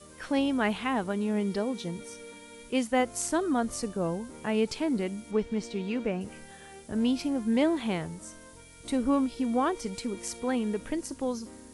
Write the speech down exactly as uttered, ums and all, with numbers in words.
claim I have on your indulgence is that some months ago I attended, with Mister Ewbank, a meeting of mill hands, to whom he wanted to explain the principles